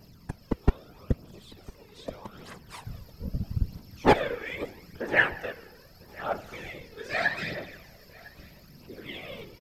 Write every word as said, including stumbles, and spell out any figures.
Presented.